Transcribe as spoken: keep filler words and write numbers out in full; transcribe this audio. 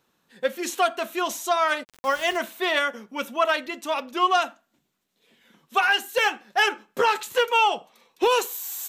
If you start to feel sorry or interfere with what I did to Abdullah, va ser el próximo. Hus!